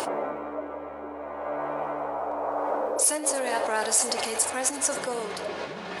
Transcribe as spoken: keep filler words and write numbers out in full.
Sensory apparatus indicates presence of gold.